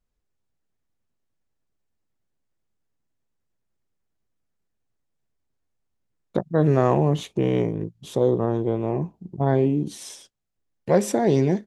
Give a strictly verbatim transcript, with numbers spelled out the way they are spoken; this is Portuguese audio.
Cara, não, acho que não saiu não ainda não. Mas vai sair, né?